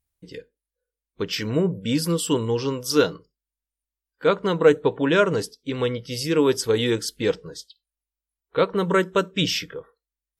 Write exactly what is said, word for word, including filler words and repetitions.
Почему бизнесу нужен дзен? Как набрать популярность и монетизировать свою экспертность? Как набрать подписчиков?